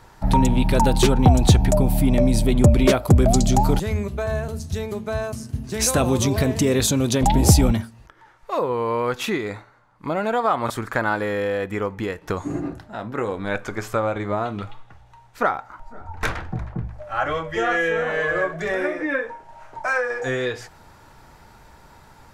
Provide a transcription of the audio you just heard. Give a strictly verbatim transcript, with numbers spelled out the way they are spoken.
Nevica da giorni, non c'è più confine, mi sveglio ubriaco, bevo giù in cortile. Stavo giù in cantiere, sono già in pensione. Oh, C, ma non eravamo sul canale di Robbietto? Ah bro, mi ha detto che stava arrivando. Fra. Ah Robbietto, Robbietto. Eh.